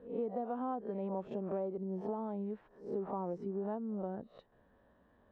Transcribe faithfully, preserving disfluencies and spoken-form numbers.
He had never heard the name of John Braden in his life, so far as he remembered.